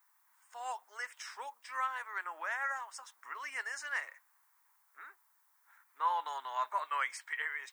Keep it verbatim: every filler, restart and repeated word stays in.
Forklift truck driver in a warehouse. That's brilliant, isn't it? Hmm? No, no, no, I've got no experience.